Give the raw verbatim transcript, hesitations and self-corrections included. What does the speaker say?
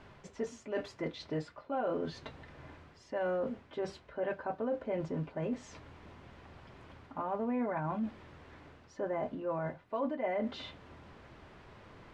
to slip stitch this closed. So just put a couple of pins in place all the way around so that your folded edge